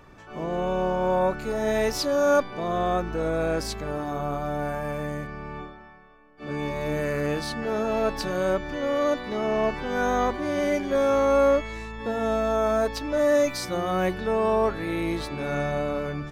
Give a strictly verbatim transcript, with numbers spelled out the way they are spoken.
Oh, gaze upon the sky. There's not a plot nor cloud below, but makes thy glories known.